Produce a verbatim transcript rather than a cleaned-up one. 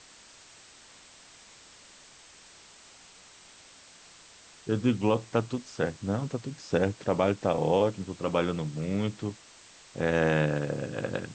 Eu digo logo que tá tudo certo. Não, tá tudo certo. O trabalho tá ótimo, tô trabalhando muito. É,